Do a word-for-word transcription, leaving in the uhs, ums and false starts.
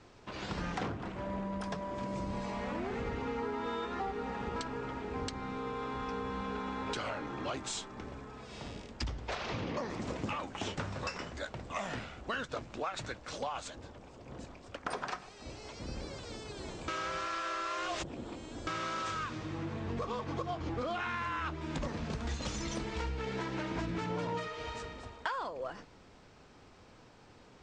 Darn lights. Ouch! Where's the blasted closet? Oh!